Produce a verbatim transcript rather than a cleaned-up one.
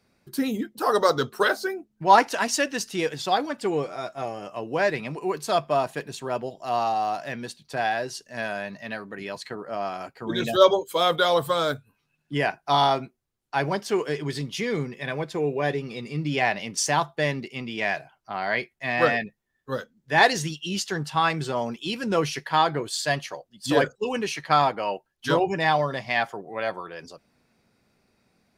You talk about depressing. Well, I, I said this to you. So I went to a, a, a wedding, and what's up, uh, Fitness Rebel, uh, and Mister Taz, and and everybody else. Uh, Karina. Fitness Rebel, five dollar fine. Yeah. Um, I went to. It was in June, and I went to a wedding in Indiana, in South Bend, Indiana. All right, and right. Right. That is the Eastern time zone, even though Chicago's Central. So yeah. I flew into Chicago, drove yep. an hour and a half, or whatever it ends up.